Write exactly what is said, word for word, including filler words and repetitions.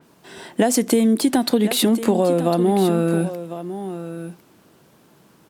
Là, c'était une petite introduction, Là, pour, une petite euh, introduction vraiment, euh, pour euh, vraiment euh...